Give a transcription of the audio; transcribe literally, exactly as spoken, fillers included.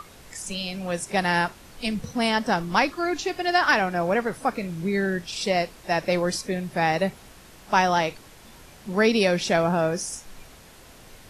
vaccine was gonna implant a microchip into that. I don't know, whatever fucking weird shit that they were spoon-fed by, like, radio show hosts.